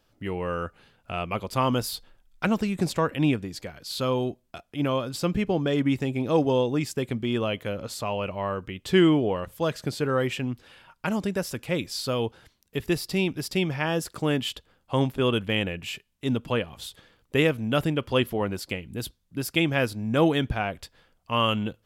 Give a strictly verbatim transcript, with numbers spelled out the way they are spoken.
your uh, Michael Thomas. I don't think you can start any of these guys. So, uh, you know, some people may be thinking, oh, well, at least they can be like a, a solid R B two or a flex consideration. I don't think that's the case. So if this team, this team has clinched home field advantage in the playoffs, they have nothing to play for in this game. This, this game has no impact on